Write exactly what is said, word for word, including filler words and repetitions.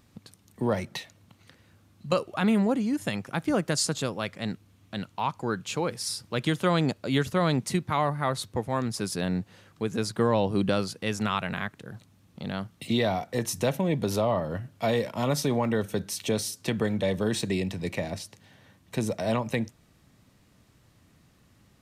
Right. But I mean, what do you think? I feel like that's such a like an an awkward choice. Like you're throwing you're throwing two powerhouse performances in with this girl who does is not an actor, you know? Yeah, it's definitely bizarre. I honestly wonder if it's just to bring diversity into the cast, because I don't think